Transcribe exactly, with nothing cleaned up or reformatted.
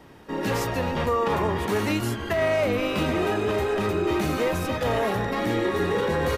Distant grows with each day. Yes, it does.